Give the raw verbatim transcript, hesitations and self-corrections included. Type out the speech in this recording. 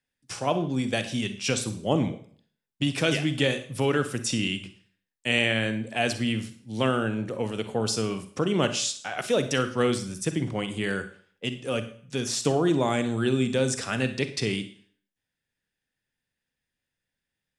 probably that he had just won one because yeah. we get voter fatigue. And as we've learned over the course of pretty much, I feel like Derrick Rose is the tipping point here. It like the storyline really does kind of dictate